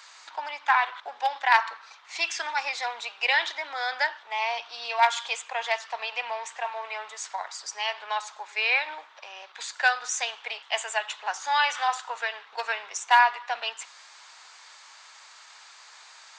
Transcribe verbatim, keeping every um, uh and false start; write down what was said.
comunitário, o Bom Prato, fixo numa região de grande demanda, né? E eu acho que esse projeto também demonstra uma união de esforços, né? Do nosso governo, é, buscando sempre essas articulações, nosso governo, governo do estado e também